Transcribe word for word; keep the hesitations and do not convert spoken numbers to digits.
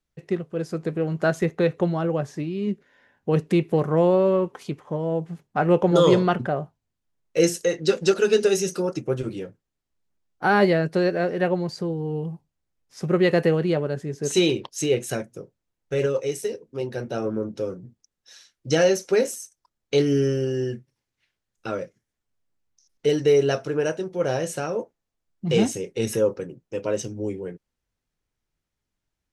estilos, por eso te preguntaba si esto es como algo así, o es tipo rock, hip hop, algo como bien No, marcado. es, eh, yo, yo creo que entonces sí es como tipo Yu-Gi-Oh! Ah, ya, entonces era, era como su, su propia categoría, por así decirlo. Sí, sí, exacto. Pero ese me encantaba un montón. Ya después, el, a ver, el de la primera temporada de Sao, Ujú. ese, ese opening, me parece muy bueno.